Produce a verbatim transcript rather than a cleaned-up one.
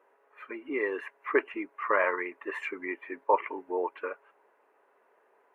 For years Pretty Prairie distributed bottled water